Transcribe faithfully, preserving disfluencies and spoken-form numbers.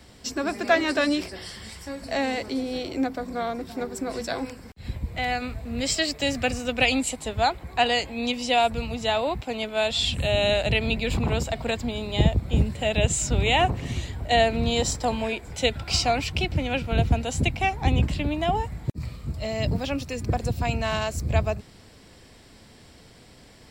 Nowe pytania do nich i na pewno, na pewno wezmę udział. Myślę, że to jest bardzo dobra inicjatywa, ale nie wzięłabym udziału, ponieważ Remigiusz Mróz akurat mnie nie interesuje. Nie jest to mój typ książki, ponieważ wolę fantastykę, a nie kryminały. Uważam, że to jest bardzo fajna sprawa